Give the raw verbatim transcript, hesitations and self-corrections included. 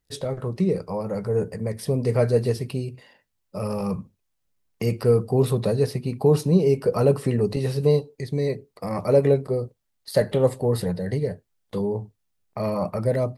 Start होती है। और अगर मैक्सिमम देखा जाए, जैसे कि अ, एक कोर्स होता है, जैसे कि कोर्स नहीं, एक अलग फील्ड होती है जिसमें इसमें अलग अलग सेक्टर ऑफ कोर्स रहता है, ठीक है। तो अ, अगर आप